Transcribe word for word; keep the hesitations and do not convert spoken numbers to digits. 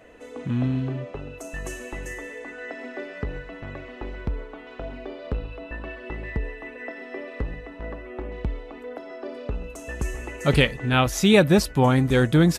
음... Okay, now see at this point they're doing